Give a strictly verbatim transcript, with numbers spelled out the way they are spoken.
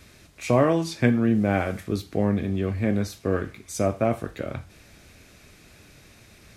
Charles Henry Madge was born in Johannesburg, South Africa.